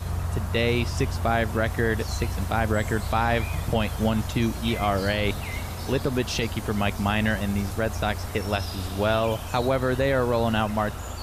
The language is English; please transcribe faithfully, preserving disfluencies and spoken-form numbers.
today. six five record, six and five record, five point one two E R A. Little bit shaky for Mike Minor, and these Red Sox hit left as well. However, they are rolling out Mark